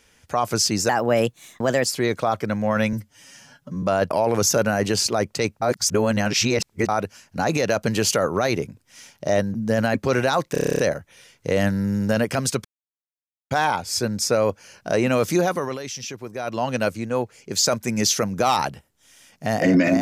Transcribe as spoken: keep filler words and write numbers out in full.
prophecies that way, whether it's three o'clock in the morning. But all of a sudden, I just like take doing and I get up and just start writing. And then I put it out there. And then it comes to pass. And so, uh, you know, if you have a relationship with God long enough, you know if something is from God. Amen.